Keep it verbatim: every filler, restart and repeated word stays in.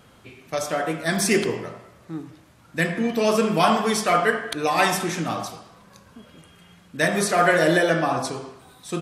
for starting M C A program. Hmm. Then two thousand one we started law institution also. Okay. Then we started L L M also.